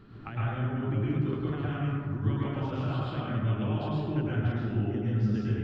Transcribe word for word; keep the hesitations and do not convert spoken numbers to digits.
I have no belief that the county grew up on the south side of the law school and high school in the city.